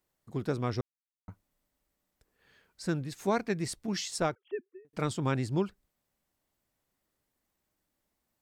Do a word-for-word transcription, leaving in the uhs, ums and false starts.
facultăți majore. Sunt foarte dispuși să accepte transumanismul